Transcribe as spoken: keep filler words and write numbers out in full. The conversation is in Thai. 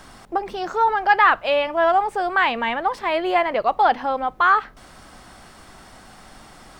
บางทีเครื่องมันก็ดับเองเธอต้องซื้อใหม่ไหมมันต้องใช้เรียนนะเดี๋ยวก็เปิดเทอมแล้วปะ